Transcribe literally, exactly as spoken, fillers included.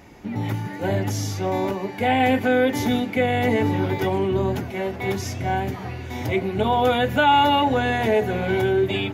Let's all gather together, don't look at the sky, ignore the weather, leap